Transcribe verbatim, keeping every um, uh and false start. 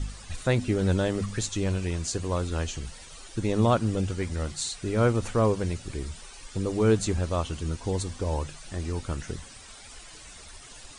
I thank you in the name of Christianity and civilization, for the enlightenment of ignorance, the overthrow of iniquity, and the words you have uttered in the cause of God and your country.